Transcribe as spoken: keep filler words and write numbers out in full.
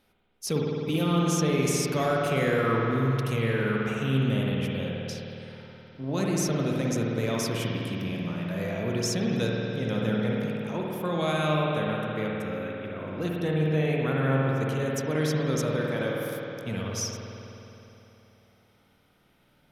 So beyond, say, scar care, wound care, pain management, what is some of the things that they also should be keeping in mind? I, I would assume that, you know, they're going to be out for a while, they're not going to be able to, you know, lift anything, run around with the kids. What are some of those other kind of, you know,